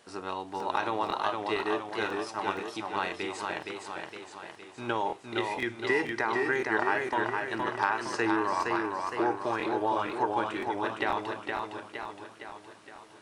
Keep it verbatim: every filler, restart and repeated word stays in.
is available. I don't want to update it because I want to keep my baseline. No, if you did downgrade your iPhone in the past, say you were on four point one, four point two, you went down to down to down to down to